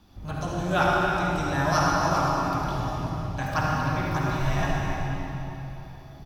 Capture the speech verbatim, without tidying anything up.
มันต้องเลือกจริงๆแล้วอ่ะระหว่างฟันกับทองแต่ฟันมันไม่ฟันแท้